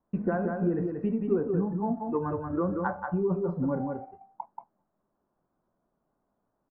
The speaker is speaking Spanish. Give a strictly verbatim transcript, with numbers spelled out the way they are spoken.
y el espíritu de triunfo lo mantendrán activo hasta su muerte.